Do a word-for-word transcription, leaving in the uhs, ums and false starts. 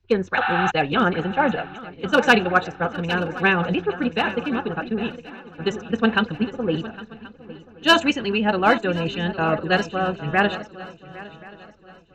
chicken sproutlings that Jan is in charge of. It's so exciting to watch the sprouts coming out of the ground, and these were pretty fast. They came up in about two weeks. This, this one comes complete with a ladybug. Just recently, we had a large donation of lettuce plugs and radishes.